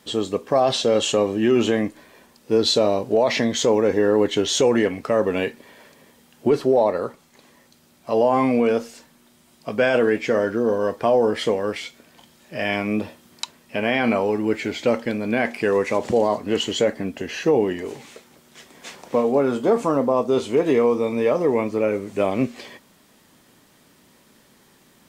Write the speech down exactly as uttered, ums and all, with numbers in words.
This is the process of using this uh, washing soda here, which is sodium carbonate, with water, along with a battery charger or a power source and an anode, which is stuck in the neck here, which I'll pull out in just a second to show you. But what is different about this video than the other ones that I've done